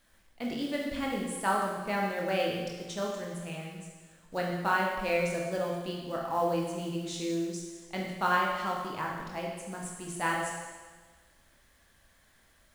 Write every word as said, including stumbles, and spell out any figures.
and even pennies seldom found their way into the children's hands, when five pairs of little feet were always needing shoes, and five healthy appetites must be satisfied.